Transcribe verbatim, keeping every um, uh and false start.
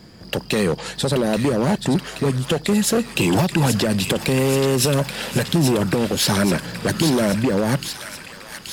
tokeo. Sasa naambia watu wajitokeze, ki watu hajajitokeza lakini wadogo sana, lakini naambia watu